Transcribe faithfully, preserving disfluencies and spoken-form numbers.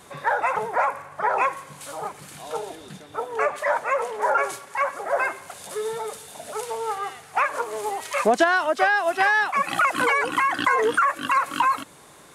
Watch out! Watch out! Watch out!